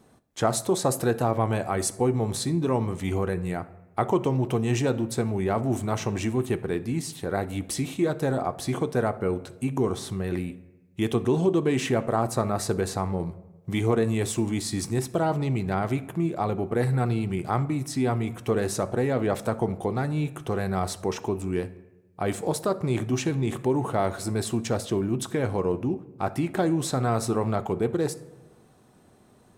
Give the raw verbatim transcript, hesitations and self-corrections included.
Často sa stretávame aj s pojmom syndrom vyhorenia. Ako tomuto nežiaducemu javu v našom živote predísť, radí psychiater a psychoterapeut Igor Smelý. Je to dlhodobejšia práca na sebe samom. Vyhorenie súvisí s nesprávnymi návykmi alebo prehnanými ambíciami, ktoré sa prejavia v takom konaní, ktoré nás poškodzuje. Aj v ostatných duševných poruchách sme súčasťou ľudského rodu a týkajú sa nás rovnako depresie